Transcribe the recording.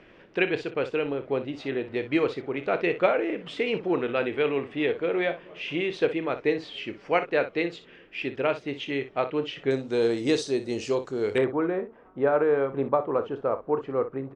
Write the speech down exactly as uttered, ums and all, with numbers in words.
Trebuie să păstrăm condițiile de biosecuritate care se impun la nivelul fiecăruia și să fim atenți și foarte atenți și drastici atunci când iese din joc regulile, iar plimbatul acesta a porcilor prin